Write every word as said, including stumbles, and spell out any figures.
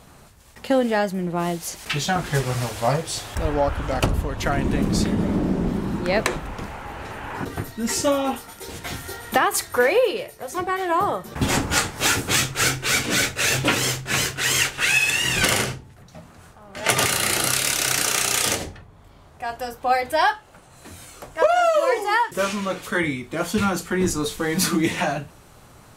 Killing Jasmine vibes. You sound care about no vibes. I'm walking back before trying things. Yep. This, uh... That's great! That's not bad at all. Alright. Got those boards up. Got Woo! those boards up. It doesn't look pretty. Definitely not as pretty as those frames we had.